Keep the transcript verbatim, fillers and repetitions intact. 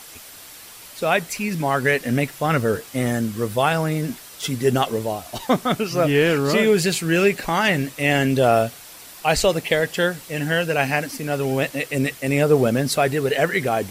So I'd tease Margaret and make fun of her, and reviling, she did not revile. So yeah, right. She was just really kind, and uh, I saw the character in her that I hadn't seen other in any other women. So I did what every guy